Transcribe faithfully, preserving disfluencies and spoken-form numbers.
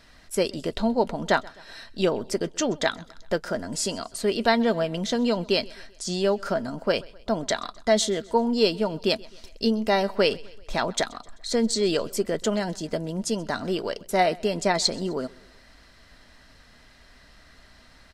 这一个通货膨胀有这个助涨的可能性哦，所以一般认为民生用电极有可能会动涨哦，但是工业用电应该会调涨哦，甚至有这个重量级的民进党立委在电价审议委员